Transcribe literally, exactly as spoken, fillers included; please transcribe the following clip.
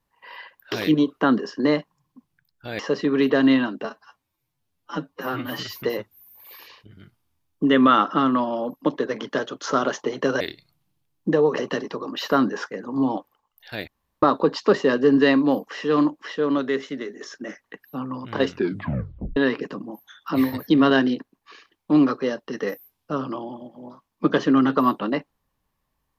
聞きに行ったんですね。はい、久しぶりだねなんてあった話して、で、まあ、あの、持ってたギターちょっと触らせていただいて、はい、で、僕がいたりとかもしたんですけれども、はい、まあ、こっちとしては全然もう不詳の、不詳の弟子でですね、あの、大してないけども、あの、いまだに音楽やってて、あの、昔の仲間とね、